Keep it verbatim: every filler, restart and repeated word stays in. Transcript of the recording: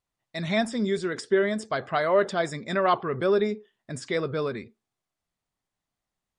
Enhancing user experience by prioritizing interoperability and scalability.